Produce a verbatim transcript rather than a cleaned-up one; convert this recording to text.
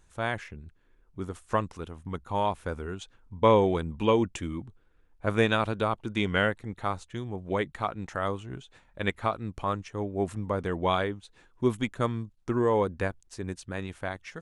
fashion, with a frontlet of macaw feathers, bow and blow-tube? Have they not adopted the American costume of white cotton trousers and a cotton poncho woven by their wives, who have become thorough adepts in its manufacture?